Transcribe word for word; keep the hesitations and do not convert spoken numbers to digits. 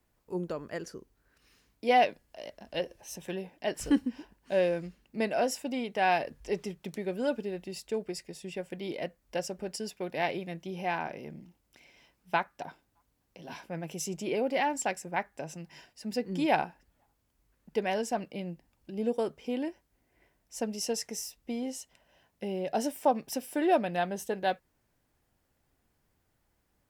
ungdom altid. Ja, øh, selvfølgelig. Altid. øhm, men også fordi, der, det, det bygger videre på det der dystopiske, synes jeg, fordi at der så på et tidspunkt er en af de her øh, vagter, eller hvad man kan sige, de er jo, det er en slags vagter, sådan, som så giver mm. dem alle sammen en lille rød pille, som de så skal spise. Øh, og så, får, så følger man nærmest den der